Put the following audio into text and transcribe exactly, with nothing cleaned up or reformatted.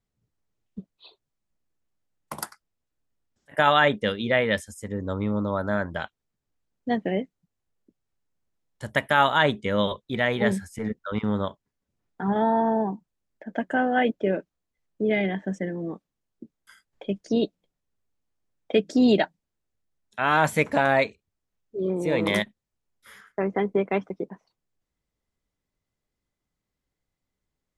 戦う相手をイライラさせる飲み物は何だ？なんそれ？戦う相手をイライうん。ラさせる飲み物。ああ、戦う相手をイライラさせるもの。テキ、テキーラ。あー、正解。イエーイ。強いね。久々に正解した気がする。